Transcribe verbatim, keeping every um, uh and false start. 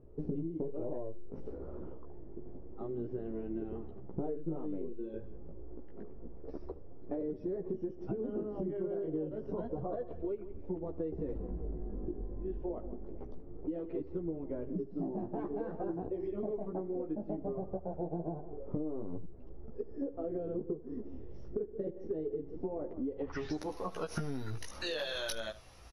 Fuck off. I'm just saying right now. That's not me. Hey, sure, because there's two. No, no, no, okay, wait, wait, let's, let's, let's wait for what they say. Who's for? Yeah, okay, it's number one, guys. It's number one. If you don't go for number one, it's you, bro. Huh. I gotta say it's four. Yeah, it's four. Yeah.